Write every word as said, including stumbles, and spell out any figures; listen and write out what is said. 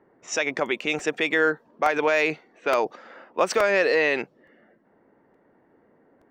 second Kofi Kingston figure, by the way. So let's go ahead and